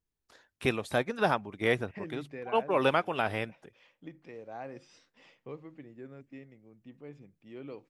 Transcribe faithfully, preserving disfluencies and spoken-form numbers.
Que lo saquen de las hamburguesas, porque eso es puro Literal, problema con la gente. literal, es, esos pepinillos no tienen ningún tipo de sentido, lo